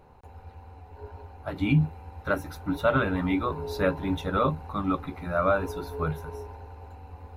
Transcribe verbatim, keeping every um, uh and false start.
Allí, tras expulsar al enemigo, se atrincheró con lo que quedaba de sus fuerzas.